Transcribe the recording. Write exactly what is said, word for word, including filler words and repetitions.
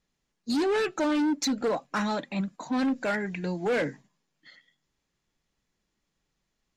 You were going to go out and conquer the world.